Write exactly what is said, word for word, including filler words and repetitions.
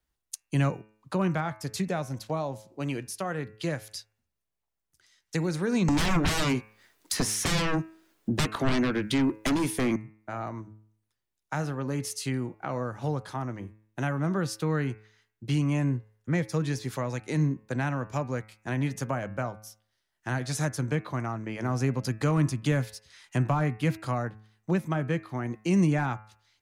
you know, going back to two thousand twelve, when you had started Gyft, there was really no way to sell Bitcoin or to do anything um, as it relates to our whole economy. And I remember a story being in, I may have told you this before, I was like in Banana Republic and I needed to buy a belt. And I just had some Bitcoin on me and I was able to go into Gyft and buy a gift card with my Bitcoin in the app